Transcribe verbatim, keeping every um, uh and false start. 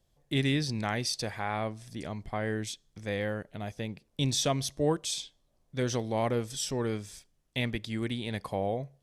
It is nice to have the umpires there, and I think in some sports, there's a lot of sort of ambiguity in a call.